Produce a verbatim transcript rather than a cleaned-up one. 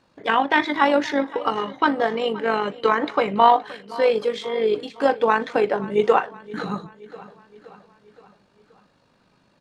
然后但是它又是呃混的那个短腿猫，所以就是一个短腿的美短。